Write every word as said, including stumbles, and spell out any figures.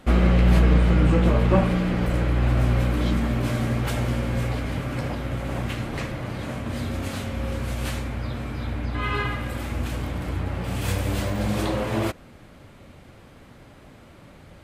Üstümüz o tarafta.